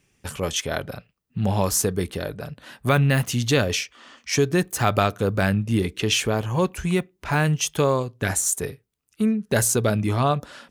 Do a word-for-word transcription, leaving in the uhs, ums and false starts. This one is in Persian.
اخراج کردن، محاسبه کردن و نتیجهش شده طبقه بندی کشورها توی پنج تا دسته. این دسته بندی ها هم